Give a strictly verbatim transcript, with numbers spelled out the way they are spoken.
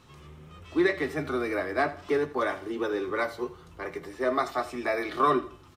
Cuida que el centro de gravedad quede por arriba del brazo para que te sea más fácil dar el rol.